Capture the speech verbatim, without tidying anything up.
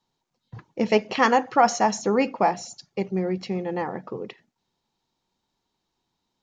If it cannot process the request, it may return an error code.